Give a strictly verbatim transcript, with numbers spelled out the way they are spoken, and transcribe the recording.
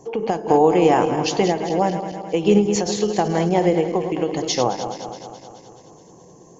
Tutako orea mosterakoan egin itzazu tamaina bereko pilotatxoa.